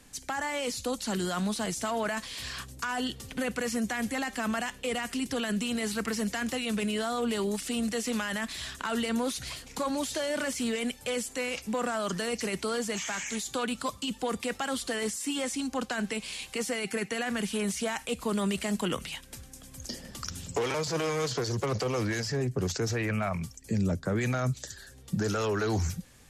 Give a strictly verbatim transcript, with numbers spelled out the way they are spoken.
Para esto, saludamos a esta hora al representante a la Cámara, Heráclito Landines. Representante, bienvenido a W Fin de Semana. Hablemos cómo ustedes reciben este borrador de decreto desde el Pacto Histórico y por qué para ustedes sí es importante que se decrete la emergencia económica en Colombia. Hola, un saludo especial para toda la audiencia y para ustedes ahí en la, en la cabina de la W.